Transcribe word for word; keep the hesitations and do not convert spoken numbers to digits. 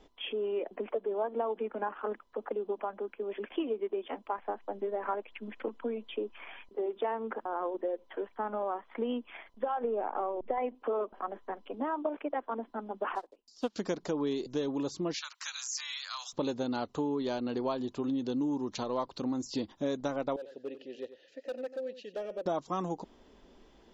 چې دلته به وزله او به ګناه خلک په کلیو باندې کې وژل کېږي د دې جنگ په اساس باندې د حالت چې مشتول پوي چې د جنگ او د ترستانو اصلي ځالي او دای په افغانستان کې نه بلکې د افغانستان نه بهر دی. څه فکر کوي د ولسمشر کرزي او خپل د ناتو یا نړیوالې ټولنې د نورو چارواکو ترمنځ چې دغه ډول خبرې کېږي، فکر نه کوي چې دغه د افغان حکومت